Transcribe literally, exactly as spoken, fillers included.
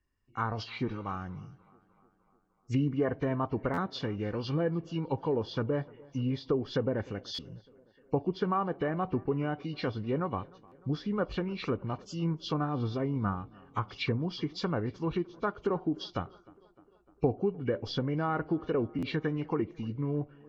a rozšiřování. Výběr tématu práce je rozhlédnutím okolo sebe i jistou sebereflexí. Pokud se máme tématu po nějaký čas věnovat, musíme přemýšlet nad tím, co nás zajímá a k čemu si chceme vytvořit tak trochu vztah. Pokud jde o seminárku, kterou píšete několik týdnů,